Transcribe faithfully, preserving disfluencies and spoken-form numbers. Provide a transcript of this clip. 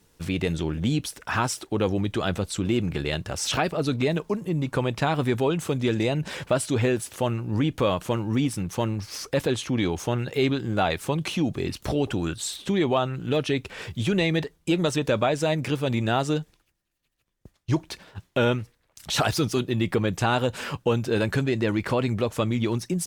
denn so liebst, hast oder womit du einfach zu leben gelernt hast. Schreib also gerne unten in die Kommentare. Wir wollen von dir lernen, was du hältst von Reaper, von Reason, von F L Studio, von Ableton Live, von Cubase, Pro Tools, Studio One, Logic, you name it. Irgendwas wird dabei sein. Griff an die Nase. Juckt. Ähm, Schreib's uns unten in die Kommentare und äh, dann können wir in der Recording-Blog-Familie uns inspirieren.